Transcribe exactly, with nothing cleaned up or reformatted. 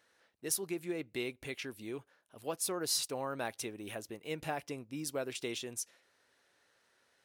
This will give you a big picture view of what sort of storm activity has been impacting these weather stations.